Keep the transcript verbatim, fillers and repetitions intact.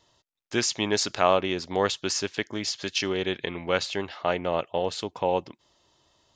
This municipality is more specifically situated in western Hainaut, also called